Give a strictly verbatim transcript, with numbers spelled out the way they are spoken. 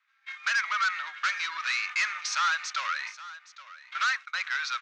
Men and women who bring you the Inside Story. Tonight, the makers of